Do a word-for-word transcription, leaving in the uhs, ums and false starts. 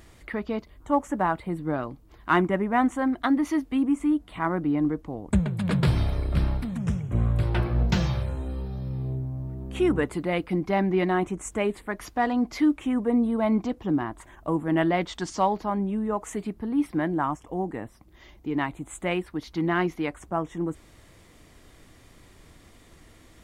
Cricket talks about his role. I'm Debbie Ransom and this is B B C Caribbean Report. Cuba today condemned the United States for expelling two Cuban U N diplomats over an alleged assault on New York City policemen last August. The United States, which denies the expulsion, was